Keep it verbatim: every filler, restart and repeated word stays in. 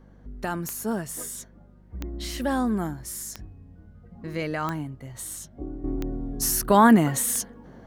Tamsus, švelnus, viliojantis. Skonis